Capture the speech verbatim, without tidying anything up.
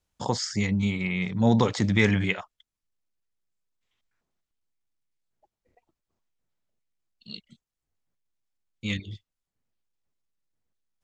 تخص يعني موضوع تدبير البيئة. يعني